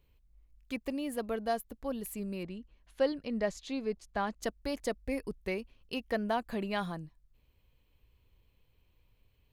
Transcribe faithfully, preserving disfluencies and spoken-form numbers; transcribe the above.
ਕੀਤਨੀ ਜ਼ਬਰਦਸਤ ਭੁੱਲ ਸੀ ਮੇਰੀ, ਫ਼ਿਲਮ ਇੰਡਸਟਰੀ ਵਿਚ ਤਾਂ ਚੱਪੇ-ਚੱਪੇ ਉਤੇ ਇਹ ਕੰਧਾਂ ਖੜੀਆਂ ਹਨ.